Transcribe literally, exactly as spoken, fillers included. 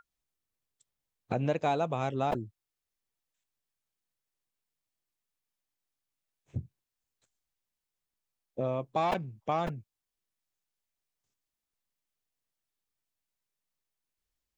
अंदर काला बाहर लाल। अ, पान पान।